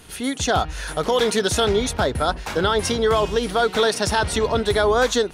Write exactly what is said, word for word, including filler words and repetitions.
future. According to the Sun newspaper, the nineteen-year-old lead vocalist has had to undergo urgent